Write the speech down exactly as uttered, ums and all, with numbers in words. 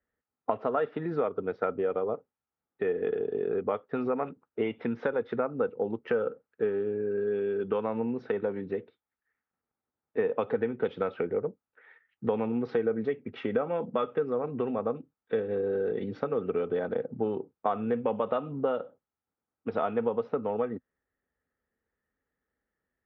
Atalay Filiz vardı mesela bir aralar. Eee, baktığın zaman eğitimsel açıdan da oldukça eee, donanımlı sayılabilecek, eee, akademik açıdan söylüyorum. Donanımlı sayılabilecek bir kişiydi ama baktığın zaman durmadan eee, insan öldürüyordu yani. Bu anne babadan da mesela anne babası da normal